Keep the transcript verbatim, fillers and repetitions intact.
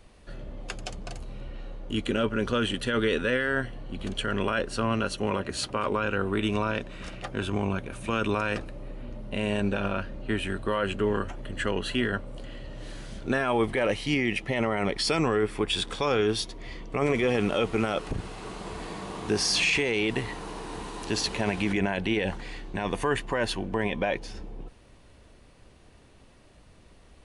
You can open and close your tailgate there. You can turn the lights on. That's more like a spotlight or a reading light. There's more like a floodlight. And uh, here's your garage door controls here. Now we've got a huge panoramic sunroof, which is closed, but I'm going to go ahead and open up this shade just to kind of give you an idea. Now the first press will bring it back to